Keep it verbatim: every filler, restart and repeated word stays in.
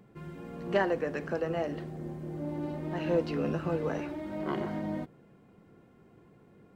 Gallagher, the colonel. I heard you in the hallway. Oh.